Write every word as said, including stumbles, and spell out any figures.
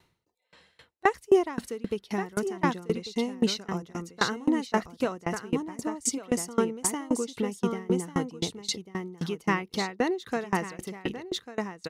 وقتی یه رفتاری به کرات انجام بشه میشه عادت و اما از وقتی که عادت‌های بد آسیب رسان مثل انگشت مکیدن نهادینه بشه دیگه ترک کردنش کار حضرت پیره.